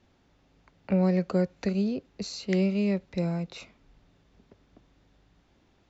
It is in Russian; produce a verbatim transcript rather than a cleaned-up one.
ольга три серия пять